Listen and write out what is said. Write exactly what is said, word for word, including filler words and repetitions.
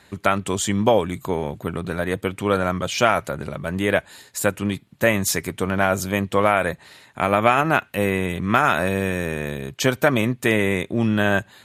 soltanto simbolico, quello della riapertura dell'ambasciata, della bandiera statunitense che tornerà a sventolare a L'Avana, eh, ma eh, certamente un